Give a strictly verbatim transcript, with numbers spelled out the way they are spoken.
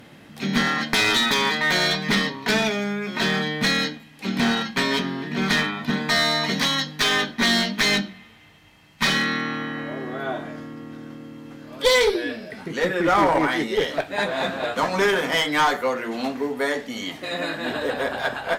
Let it all hang in. Don't let it hang out because it won't go back in.